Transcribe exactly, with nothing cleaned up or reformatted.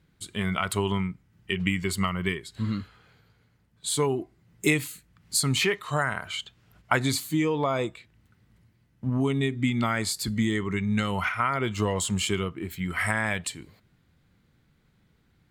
and I told him it'd be this amount of days. Mm-hmm. So if some shit crashed, I just feel like, wouldn't it be nice to be able to know how to draw some shit up if you had to?